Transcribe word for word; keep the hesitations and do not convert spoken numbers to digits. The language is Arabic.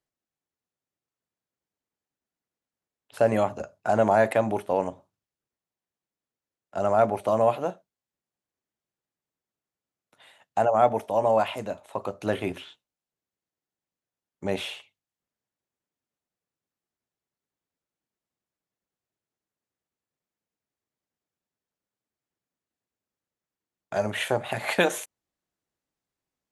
ثانية واحدة، أنا معايا كام برتقانة؟ أنا معايا برتقانة واحدة؟ أنا معايا برتقانة واحدة فقط لا غير. ماشي. أنا مش فاهم حاجة.